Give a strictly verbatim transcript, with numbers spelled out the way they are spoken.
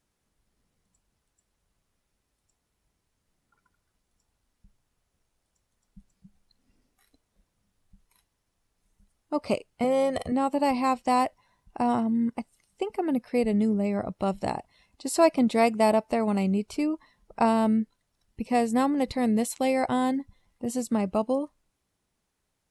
Okay, and now that I have that, um, I think I'm going to create a new layer above that, just so I can drag that up there when I need to, um, because now I'm going to turn this layer on. This is my bubble.